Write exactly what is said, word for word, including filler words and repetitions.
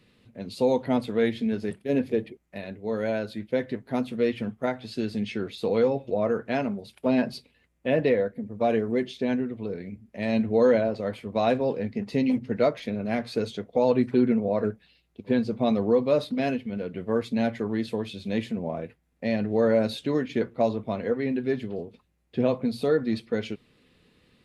and soil conservation is a benefit, and whereas effective conservation practices ensure soil, water, animals, plants, and air can provide a rich standard of living, and whereas our survival and continued production and access to quality food and water depends upon the robust management of diverse natural resources nationwide, and whereas stewardship calls upon every individual to help conserve these precious